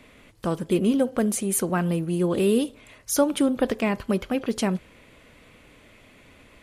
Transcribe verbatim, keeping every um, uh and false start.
ต่อติดนี้ลูกปันซีสุวรรณใน วี โอ เอ ส้มจูนปฏิการทำไมทำไมประจำ